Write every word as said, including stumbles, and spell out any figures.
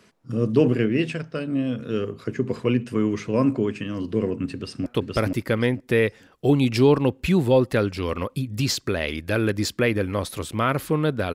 Добрый вечер, Таня. Хочу похвалить твою вышиванку, очень она здорово на тебя смотрит. Praticamente ogni giorno, più volte al giorno, i display, dal display del nostro smartphone, dal